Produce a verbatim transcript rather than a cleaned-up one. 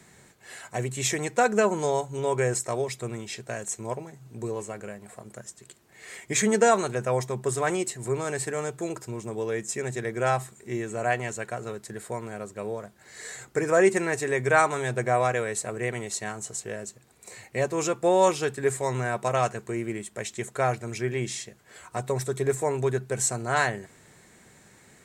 А ведь еще не так давно многое из того, что ныне считается нормой, было за гранью фантастики. Еще недавно для того, чтобы позвонить в иной населенный пункт, нужно было идти на телеграф и заранее заказывать телефонные разговоры, предварительно телеграммами договариваясь о времени сеанса связи. И это уже позже телефонные аппараты появились почти в каждом жилище. О том, что телефон будет персональным,